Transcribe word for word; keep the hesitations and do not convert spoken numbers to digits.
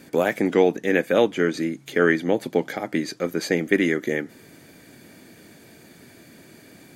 Black and gold N F L jersey carries multiple copies of the same video game.